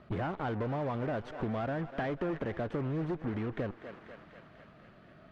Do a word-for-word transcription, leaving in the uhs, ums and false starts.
ह्या आल्बमा वांगडाच कुमारान title ट्रॅकाचो music video केलो.